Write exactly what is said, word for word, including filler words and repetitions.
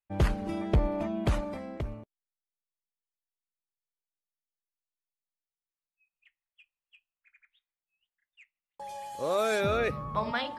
Oi, oi. Oh my